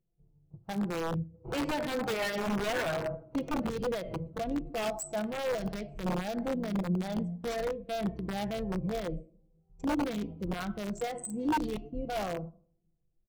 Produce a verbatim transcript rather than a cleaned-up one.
Hungary. He's a Hungarian hero. He competed at the twenty twelve Summer Olympics in London in the men's pair event together with his teammate Domingos Savvino.